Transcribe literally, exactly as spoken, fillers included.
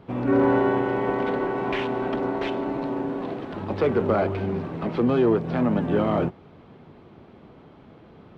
I'll take it back. I'm familiar with Tenement Yard.